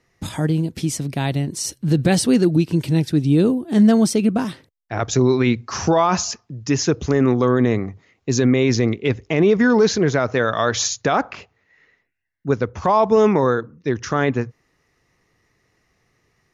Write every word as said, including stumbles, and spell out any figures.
parting piece of guidance, the best way that we can connect with you, and then we'll say goodbye. Absolutely. Cross-discipline learning is amazing. If any of your listeners out there are stuck with a problem or they're trying to